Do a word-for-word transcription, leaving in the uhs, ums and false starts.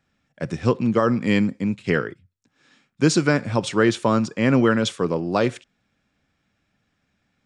at the Hilton Garden Inn in Cary. This event helps raise funds and awareness for the life